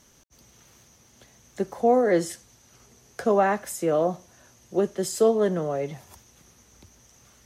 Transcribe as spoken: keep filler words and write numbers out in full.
The core is coaxial with the solenoid.